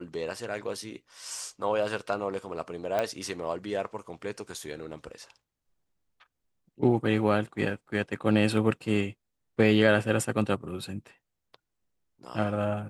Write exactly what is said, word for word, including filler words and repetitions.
volver a hacer algo así, no voy a ser tan noble como la primera vez y se me va a olvidar por completo que estoy en una empresa. Uh, pero igual, cuida- cuídate con eso porque puede llegar a ser hasta contraproducente. La No, verdad,